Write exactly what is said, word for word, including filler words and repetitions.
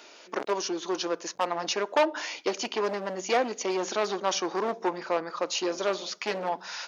Продовжую узгоджувати з паном Гончаруком. Як тільки вони в мене з'являться, я зразу в нашу групу, Михайло Михайлович, я зразу скину